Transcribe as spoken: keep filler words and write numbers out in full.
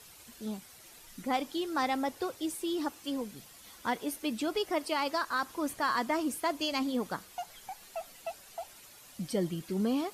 सकती हैं। घर की मरम्मत तो इसी हफ्ते होगी और इस पे जो भी खर्चा आएगा आपको उसका आधा हिस्सा देना ही होगा। जल्दी तुम्हें है